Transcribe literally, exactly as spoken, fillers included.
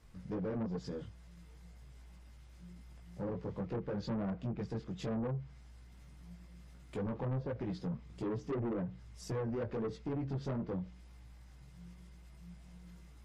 debemos de ser. Oro por cualquier persona aquí que esté escuchando que no conoce a Cristo, que este día sea el día que el Espíritu Santo